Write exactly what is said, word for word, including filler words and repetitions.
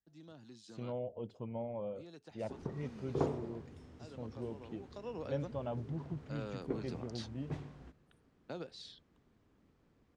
قديمة للزمان Sinon, autrement, heu, وهي اللي il y a تحفظ très peu de choses qui هذا ما sont jouées au قرره pied. وقرره Même أيضًا tu en as beaucoup plus du آآ côté du والتراس. rugby. لا بأس.